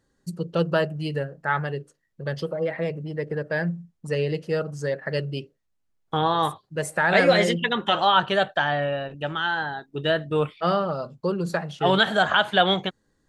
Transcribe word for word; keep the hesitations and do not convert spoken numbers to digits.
سبوتات بقى جديده اتعملت، نبقى نشوف اي حاجه جديده كده فاهم، زي ليك يارد زي الحاجات دي. بس اه بس تعالى ايوه، عايزين ما... حاجه مطرقعه كده بتاع الجماعه الجداد دول. اه كله ساحل او شرير. نحضر حفله ممكن.